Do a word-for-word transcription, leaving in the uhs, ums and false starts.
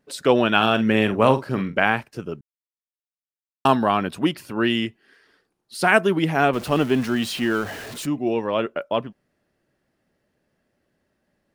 What's going on, man? Welcome back to the I'm Ron. It's week three. Sadly, we have a ton of injuries here to go over. A lot of, a lot of people